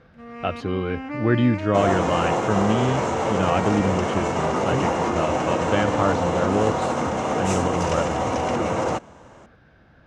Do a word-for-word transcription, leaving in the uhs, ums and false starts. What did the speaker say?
Absolutely. Where do you draw your line? For me, you know, I believe in witches and psychics and stuff, but vampires and werewolves, I need a little more evidence.